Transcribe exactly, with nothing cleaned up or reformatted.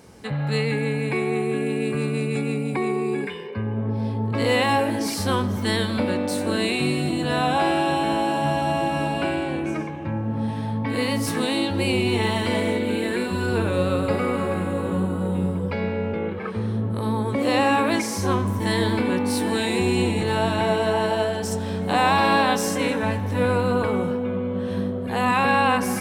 There is something between us, between me and you. Oh, there is something between us. I see right through. I